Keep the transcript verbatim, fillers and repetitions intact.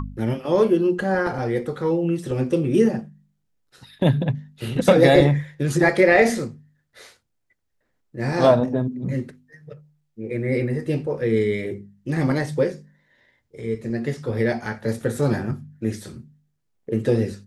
No, no, no, yo nunca había tocado un instrumento en mi vida. Yo no sabía que, Ok, yo no sabía que era eso. Nada, bueno, entiendo. en, en- en ese tiempo, eh, una semana después, eh, tenía que escoger a, a tres personas, ¿no? Listo. Entonces,